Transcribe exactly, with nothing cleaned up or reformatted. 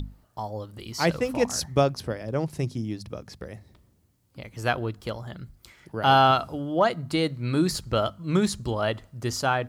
all of these so I think far. It's bug spray. I don't think he used bug spray. Yeah, because that would kill him. Right. Uh, what did Moose, bu- Moose Blood decide